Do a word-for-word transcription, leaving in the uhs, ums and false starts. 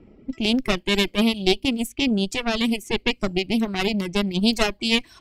clean करते रहते हैं, लेकिन इसके नीचे वाले हिस्से पे कभी भी हमारी नज़र नहीं जाती है